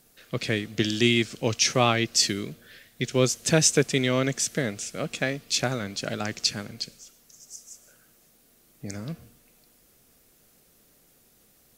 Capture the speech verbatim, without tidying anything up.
Okay, believe or try to. It was tested in your own experience. Okay, challenge. I like challenges. You know?